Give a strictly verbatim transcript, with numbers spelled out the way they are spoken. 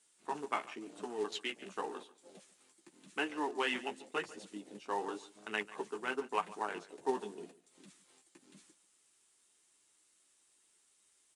From the battery to all the speed controllers. Measure out where you want to place the speed controllers and then cut the red and black wires accordingly.